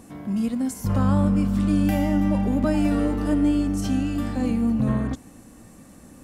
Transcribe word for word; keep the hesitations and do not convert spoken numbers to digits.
Мирно спал Вифлеем, убаюканный тихою ночью.